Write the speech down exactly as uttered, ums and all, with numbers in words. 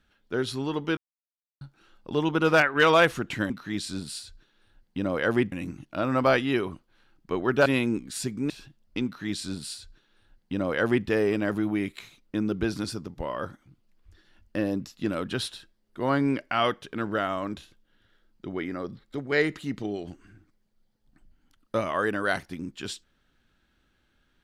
there's a little bit, a little bit of that real life return increases, you know, every day. I don't know about you, but we're seeing significant increases, you know, every day and every week in the business at the bar. And, you know, just going out and around the way, you know, the way people uh, are interacting, just